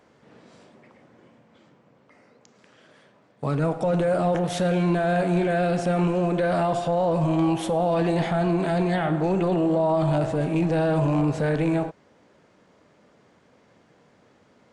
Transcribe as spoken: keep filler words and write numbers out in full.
ولقد أرسلنا إلى ثمود أخاهم صالحا أن اعبدوا الله فإذا هم فريق